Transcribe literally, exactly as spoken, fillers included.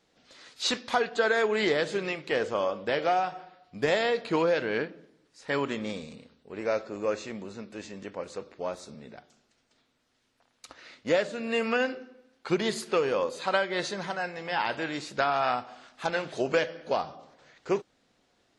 십팔 절에 우리 예수님께서 내가 내 교회를 세우리니, 우리가 그것이 무슨 뜻인지 벌써 보았습니다. 예수님은 그리스도요 살아계신 하나님의 아들이시다 하는 고백과 그